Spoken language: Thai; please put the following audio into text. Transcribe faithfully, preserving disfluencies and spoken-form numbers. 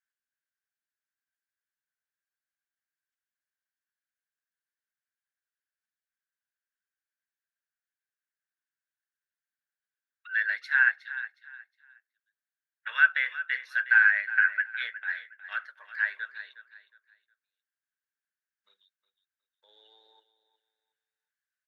หลายๆชาติแต่ว่าเป็นเป็นสไตล์ต่างประเทศไปอ๋อของไทยก็มีโอ้